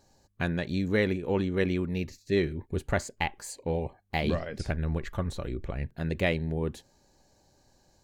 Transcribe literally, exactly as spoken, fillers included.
and that you really, all you really needed to do was press X or A, right. depending on which console you were playing, and the game would